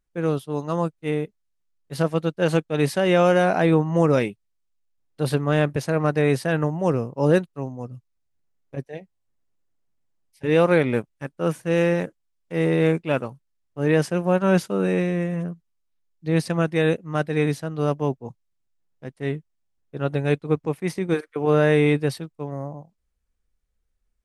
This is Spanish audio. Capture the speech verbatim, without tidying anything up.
pero supongamos que esa foto está desactualizada y ahora hay un muro ahí. Entonces me voy a empezar a materializar en un muro o dentro de un muro. ¿Cachai? Sería horrible. Entonces, eh, claro, podría ser bueno eso de, de irse material- materializando de a poco. ¿Cachai? Que no tengáis tu cuerpo físico y que podáis decir como